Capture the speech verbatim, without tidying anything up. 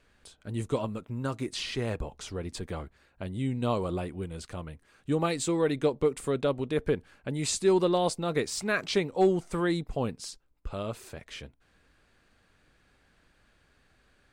and you've got a McNuggets share box ready to go, and you know a late winner's coming. Your mate's already got booked for a double dipping, and you steal the last nugget, snatching all three points. Perfection.